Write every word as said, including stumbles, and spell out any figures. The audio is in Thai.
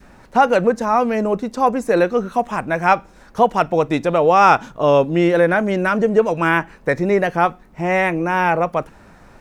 ถ้าเกิดมื้อเช้าเมนูที่ชอบพิเศษเลยก็คือข้าวผัดนะครับข้าวผัดปกติจะแบบว่าเอ่อมีอะไรนะมีน้ำเยิ้มๆออกมาแต่ที่นี่นะครับแห้งน่ารับประทาน